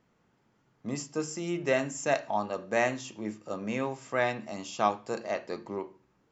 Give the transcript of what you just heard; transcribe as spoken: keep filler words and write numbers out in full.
Mister Xi then sat on a bench with a male friend and shouted at the group